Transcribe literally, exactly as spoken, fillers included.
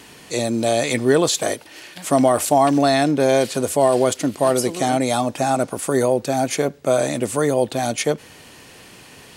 in uh, in real estate, from our farmland uh, to the far western part Absolutely. Of the county, Allentown, Upper Freehold Township, uh, into Freehold Township.